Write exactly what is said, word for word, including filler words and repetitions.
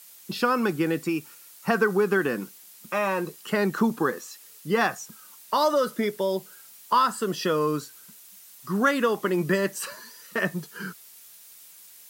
Sean McGinnity, Heather Witherden, and Ken Kupris. Yes, all those people, awesome shows, great opening bits, and